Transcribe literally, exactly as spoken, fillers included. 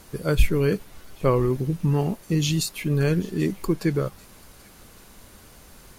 est assurée par le groupement Egis Tunnels et Coteba.